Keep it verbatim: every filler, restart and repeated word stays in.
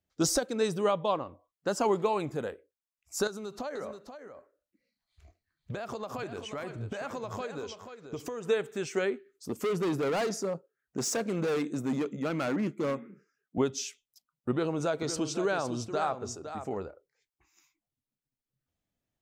The second day is the Rabbanan. That's how we're going today. It says in the Torah. Be'echad l'chodesh, right? Be'echad l'chodesh. The first day of Tishrei. So the first day is the Raisa. The second day is the Yom HaArika, which Rabbi Yechanan ben Zakkai switched around. It was the opposite before that.